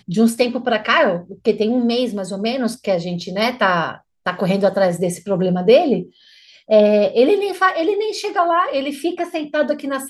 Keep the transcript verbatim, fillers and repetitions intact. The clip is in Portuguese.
De uns tempos para cá, eu- porque tem um mês mais ou menos que a gente, né, tá, tá correndo atrás desse problema dele, é, ele nem fa- ele nem chega lá, ele fica sentado aqui na